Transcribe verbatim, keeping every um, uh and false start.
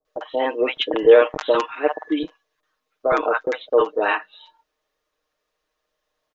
a sandwich, and there are some hot tea from a crystal glass.